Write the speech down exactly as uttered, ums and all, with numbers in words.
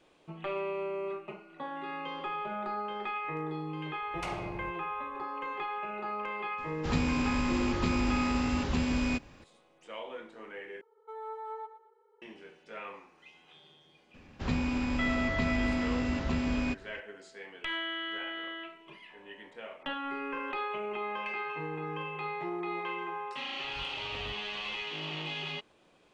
Dull intonated means that um, this note is exactly the same as that note, and you can tell.